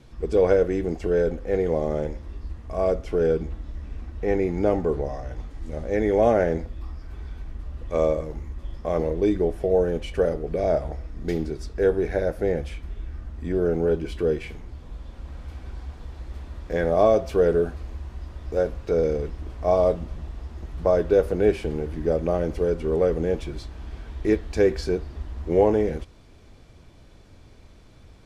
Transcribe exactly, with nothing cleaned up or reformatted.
but they'll have even thread, any line, odd thread, any number line. Now, any line uh, on a legal four inch travel dial means it's every half inch you're in registration. And an odd threader, that uh, odd by definition, if you got nine threads or eleven inches, it takes it one inch.